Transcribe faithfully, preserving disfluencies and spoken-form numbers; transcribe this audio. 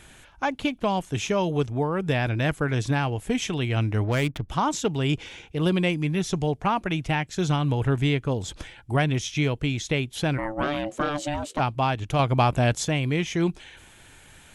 I kicked off the show with word that an effort is now officially underway to possibly eliminate municipal property taxes on motor vehicles. Greenwich G O P State Senator Ryan Frazio stopped by to talk about that same issue.